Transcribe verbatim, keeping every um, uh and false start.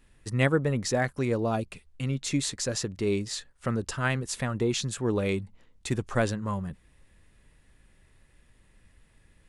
has never been exactly alike any two successive days from the time its foundations were laid to the present moment.